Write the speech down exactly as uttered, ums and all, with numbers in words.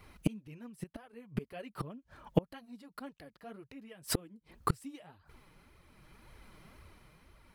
ᱤᱧ ᱫᱤᱱᱟᱹᱢ ᱥᱮᱛᱟᱜ ᱨᱮ ᱵᱮᱠᱟᱨᱤ ᱠᱷᱚᱱ ᱚᱴᱟᱝ ᱦᱤᱡᱩᱜ ᱠᱟᱱ ᱴᱟᱴᱠᱟ ᱨᱩᱴᱤ ᱨᱮᱭᱟᱜ ᱥᱚᱧ ᱠᱩᱥᱤᱭᱟᱜᱼᱟ ᱾